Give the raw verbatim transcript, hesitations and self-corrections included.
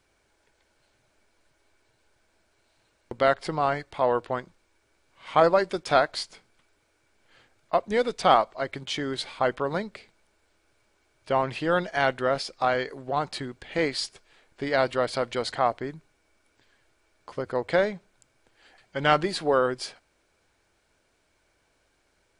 Go back to my PowerPoint, highlight the text. Up near the top, I can choose hyperlink. Down here in address, I want to paste the address I've just copied. Click OK. And now these words